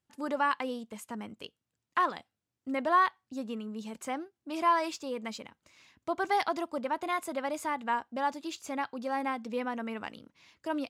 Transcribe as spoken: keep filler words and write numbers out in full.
Atwoodová a její testamenty. Ale nebyla jediným výhercem, vyhrála ještě jedna žena. Poprvé od roku devatenáct set devadesát dva byla totiž cena udělena dvěma nominovaným. Kromě